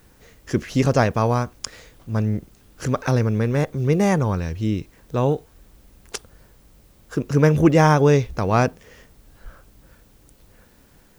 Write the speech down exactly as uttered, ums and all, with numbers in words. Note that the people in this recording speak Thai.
คือพี่เข้าใจป่ะว่ามันคืออะไรมันไม่แม่มันไม่แน่นอนเลยพี่แล้วคือคือแม่งพูดยากเว้ยแต่ว่า